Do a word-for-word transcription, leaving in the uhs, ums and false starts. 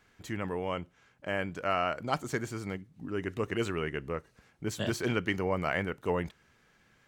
to number one. And uh, not to say this isn't a really good book. It is a really good book. This yeah. this ended up being the one that I ended up going to.